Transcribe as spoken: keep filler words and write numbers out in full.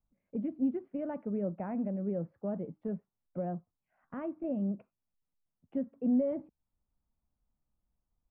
it just you just feel like a real gang and a real squad. It's just brilliant. I think just immerse